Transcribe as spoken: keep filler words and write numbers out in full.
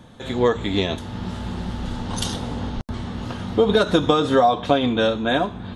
Make it work again. We've got the buzzer all cleaned up now.